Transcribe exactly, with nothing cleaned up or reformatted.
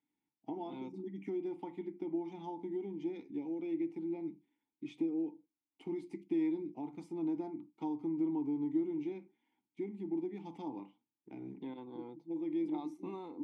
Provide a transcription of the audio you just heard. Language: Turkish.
Ama Evet. arkasındaki köyde fakirlikte boğuşan halkı görünce ya oraya getirilen işte o turistik değerin arkasına neden kalkındırmadığını görünce diyorum ki burada bir hata var. Yani Yani evet. fazla Ya gezmek aslında